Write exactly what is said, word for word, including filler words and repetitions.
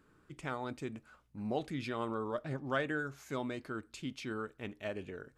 Talented multi-genre writer, filmmaker, teacher, and editor.